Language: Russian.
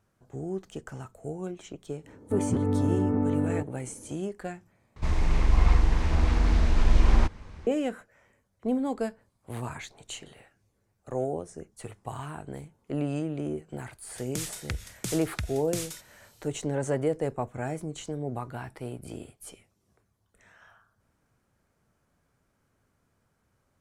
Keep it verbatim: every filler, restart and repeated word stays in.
Будки, колокольчики, васильки, полевая гвоздика. В аллеях немного важничали. Розы, тюльпаны, лилии, нарциссы, левкои, точно разодетые по-праздничному богатые дети.